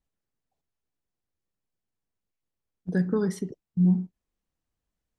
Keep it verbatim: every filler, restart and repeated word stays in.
D'accord, et c'est comment?